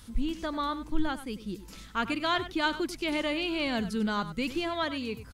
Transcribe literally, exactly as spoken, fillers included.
भी तमाम खुलासे किए। आखिरकार क्या कुछ कह रहे हैं अर्जुन, आप देखिए हमारी ये